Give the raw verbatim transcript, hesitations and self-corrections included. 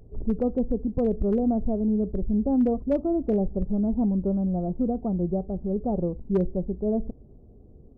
Explicó que este tipo de problemas se ha venido presentando luego de que las personas amontonan la basura cuando ya pasó el carro y esta se queda